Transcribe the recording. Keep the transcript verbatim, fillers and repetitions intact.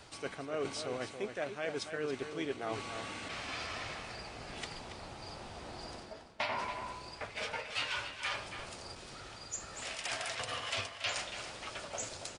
to come out, so I think that hive is fairly depleted now.